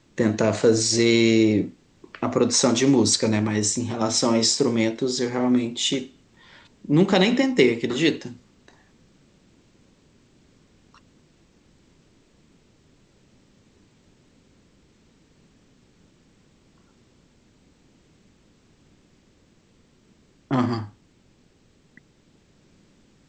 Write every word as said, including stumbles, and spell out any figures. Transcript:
tentar fazer a produção de música, né? Mas em relação a instrumentos, eu realmente nunca nem tentei, acredita? Aham.